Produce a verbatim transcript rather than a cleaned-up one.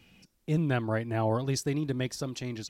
in them right now, or at least they need to make some changes